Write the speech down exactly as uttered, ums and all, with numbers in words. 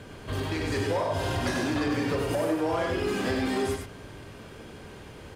Take the pot, a little bit of olive oil, and use